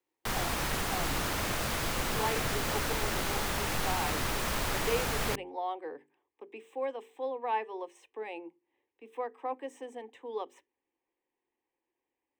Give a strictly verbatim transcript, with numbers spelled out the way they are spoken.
Light is opening the wintry sky. The days are getting longer, but before the full arrival of spring, before crocuses and tulips